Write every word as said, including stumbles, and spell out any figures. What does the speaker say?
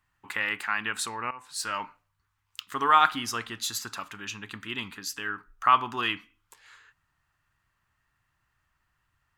okay, kind of, sort of. So for the Rockies, like, it's just a tough division to compete in because they're probably